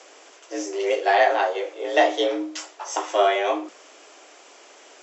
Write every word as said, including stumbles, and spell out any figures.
Just leave it like that, like you, you let him suffer, you know.